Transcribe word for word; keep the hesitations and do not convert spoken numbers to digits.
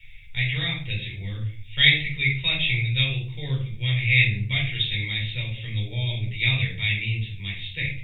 I dropped, as it were, frantically clutching the double cord with one hand and buttressing myself from the wall with the other by means of my stick.